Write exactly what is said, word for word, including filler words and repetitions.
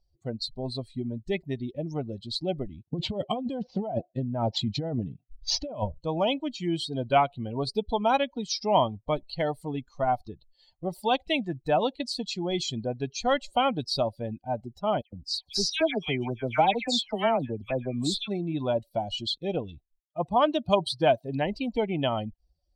principles of human dignity and religious liberty, which were under threat in Nazi Germany. Still, the language used in the document was diplomatically strong but carefully crafted, reflecting the delicate situation that the Church found itself in at the time, specifically with the Vatican surrounded by the Mussolini-led fascist Italy. Upon the Pope's death in nineteen thirty-nine,